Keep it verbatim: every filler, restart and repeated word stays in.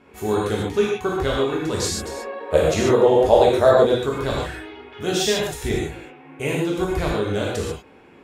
For a complete propeller replacement, a durable polycarbonate propeller, the shaft pin, and the propeller nut dome.